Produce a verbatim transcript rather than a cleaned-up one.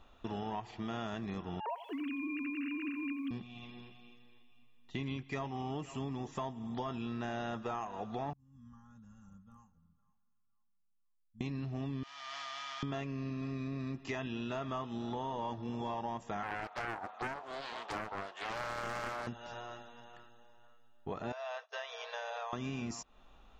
الرحمن الرحيم تلك الرسل فضلنا بعضهم على بعض منهم من كلم الله ورفع درجات وآتينا عيسى